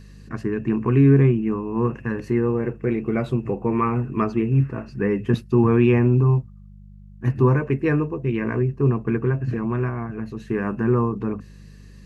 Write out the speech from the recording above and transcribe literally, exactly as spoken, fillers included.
así de tiempo libre y yo he decidido ver películas un poco más, más viejitas. De hecho, estuve viendo, estuve repitiendo porque ya la viste, una película que se llama La, La Sociedad de los, de los